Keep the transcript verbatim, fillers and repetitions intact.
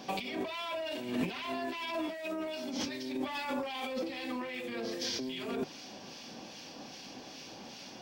He bought it, ninety-nine murderers and sixty-five robbers, ten rapists.